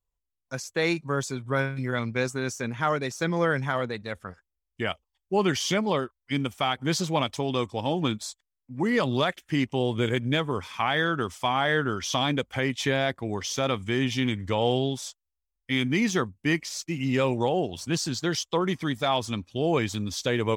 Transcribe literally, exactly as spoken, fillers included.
estate versus running your own business, and how are they similar and how are they different? Yeah. Well, they're similar in the fact, this is what I told Oklahomans. We elect people that had never hired or fired or signed a paycheck or set a vision and goals. And these are big C E O roles. This is, there's thirty-three thousand employees in the state of